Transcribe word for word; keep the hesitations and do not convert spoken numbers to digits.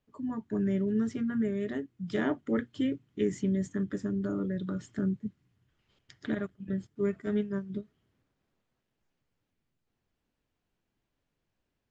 como a poner uno así en la nevera ya porque eh, sí me está empezando a doler bastante. Claro, como estuve caminando.